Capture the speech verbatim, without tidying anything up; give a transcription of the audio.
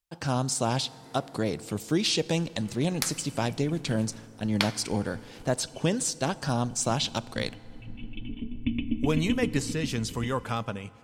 com slash upgrade for free shipping and three sixty-five day returns on your next order. That's quince.com slash upgrade. When you make decisions for your company,